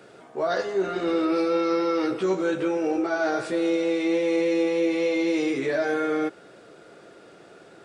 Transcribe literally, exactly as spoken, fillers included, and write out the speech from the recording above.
وإن تبدوا ما في